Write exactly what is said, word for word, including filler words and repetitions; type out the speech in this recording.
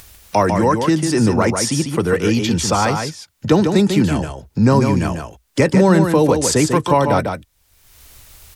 Are your kids in the right seat for their age and size? Don't think you know. Know you know. Get more info at safer car dot com.